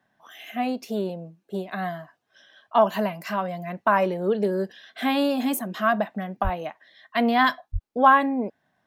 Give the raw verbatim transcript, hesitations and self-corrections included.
ให้ทีม พี อาร์ ออกแถลงข่าวอย่างนั้นไปหรือหรือให้ให้สัมภาษณ์แบบนั้นไปอะอันเนี้ยว่าน